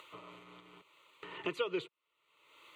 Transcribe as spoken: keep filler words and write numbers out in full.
And so this